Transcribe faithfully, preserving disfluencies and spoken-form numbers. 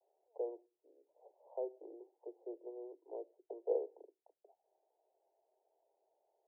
Thank you. Society, this is very much embarrassing.